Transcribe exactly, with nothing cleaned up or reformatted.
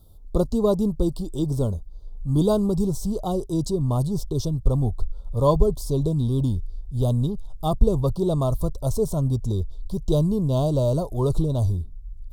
प्रतिवादींपैकी एकजण, मिलानमधील सीआयएचे माजी स्टेशन प्रमुख रॉबर्ट सेल्डन लेडी यांनी आपल्या वकिलामार्फत असे सांगितले की त्यांनी न्यायालयाला ओळखले नाही.